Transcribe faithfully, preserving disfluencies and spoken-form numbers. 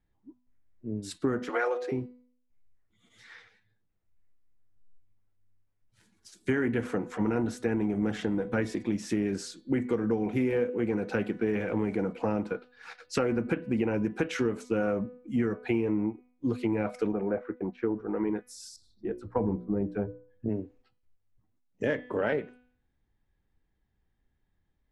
mm. spirituality. It's very different from an understanding of mission that basically says, we've got it all here, we're going to take it there, and we're going to plant it. So the, you know, the picture of the European looking after little African children, I mean, it's, yeah, it's a problem for me too. Mm. Yeah, great.